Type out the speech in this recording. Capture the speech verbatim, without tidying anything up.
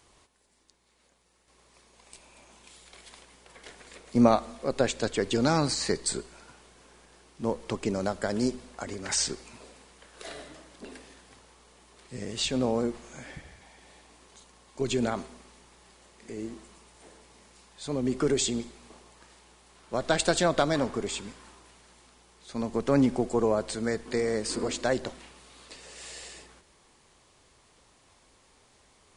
今私たちは受難節の時の中にあります。えー、主のご受難、えー、その御苦しみ、私たちのための苦しみ、そのことに心を集めて過ごしたいと